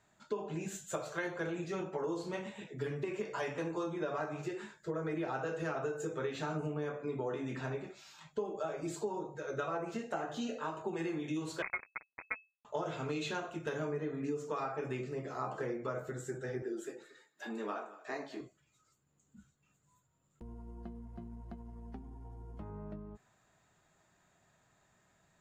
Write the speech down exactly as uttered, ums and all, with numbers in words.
तो please subscribe कर लीजिए और पड़ोस में घंटे के आइकन को भी दबा दीजिए। थोड़ा मेरी आदत है, आदत से परेशान हूं मैं अपनी बॉडी दिखाने के, तो इसको दबा दीजिए ताकि आपको मेरे वीडियोस का और हमेशा की तरह मेरे वीडियोस को आकर देखने का आपका एक बार फिर से तहे दिल से धन्यवाद। Thank you.